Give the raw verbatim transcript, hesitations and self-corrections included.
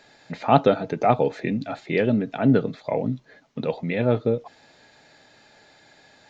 Mein Vater hatte daraufhin Affären mit anderen Frauen und auch mehrere